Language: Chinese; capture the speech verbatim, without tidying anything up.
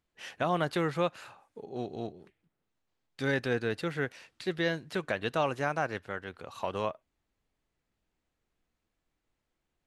然后呢，就是说，我我对对对，就是这边就感觉到了加拿大这边儿这个好多。